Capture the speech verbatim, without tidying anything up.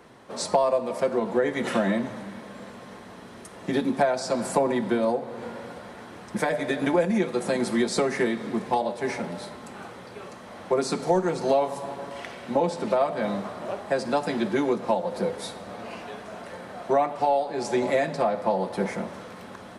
spot on the federal gravy train. He didn't pass some phony bill. In fact, he didn't do any of the things we associate with politicians. What his supporters love most about him has nothing to do with politics. Ron Paul is the anti-politician.